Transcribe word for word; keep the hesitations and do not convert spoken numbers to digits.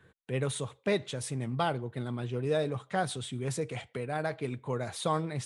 pero sospecha, sin embargo, que en la mayoría de los casos, si hubiese que esperar a que el corazón